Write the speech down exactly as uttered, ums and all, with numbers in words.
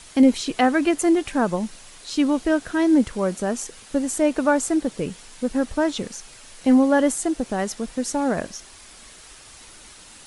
and if she ever gets into trouble, she will feel kindly towards us for the sake of our sympathy with her pleasures, and will let us sympathize with her sorrows.